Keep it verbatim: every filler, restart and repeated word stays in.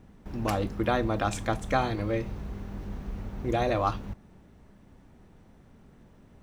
ใบกูได้มาดาสกัสการ์นะเว้ยมึงได้อะไรวะ